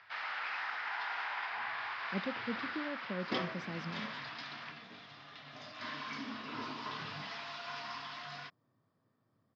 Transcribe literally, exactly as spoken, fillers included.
I took particular care to emphasize knowledge.